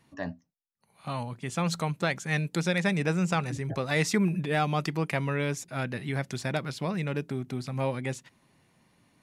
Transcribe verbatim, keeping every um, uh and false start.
content. Wow, okay, sounds complex. And to a certain extent, it doesn't sound as simple. I assume there are multiple cameras uh, that you have to set up as well in order to, to somehow, I guess,